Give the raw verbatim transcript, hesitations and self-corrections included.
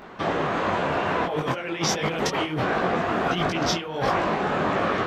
Or at the very least, they're going to put you deep into your